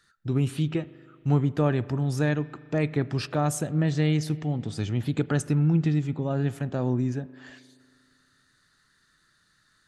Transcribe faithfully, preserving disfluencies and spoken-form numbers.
Do Benfica, uma vitória por um zero que peca por escassa, mas é esse o ponto. Ou seja, o Benfica parece ter muitas dificuldades em frente à baliza.